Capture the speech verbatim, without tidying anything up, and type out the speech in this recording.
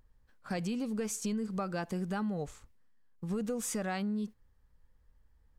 Ходили в гостиных богатых домов. Выдался ранний